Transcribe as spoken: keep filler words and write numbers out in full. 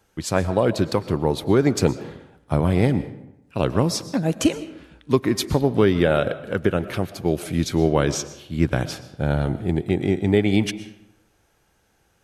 We say hello to Doctor Ros Worthington, O A M. Hello, Ros. Hello, Tim. Look, it's probably uh, a bit uncomfortable for you to always hear that um, in, in, in any interview.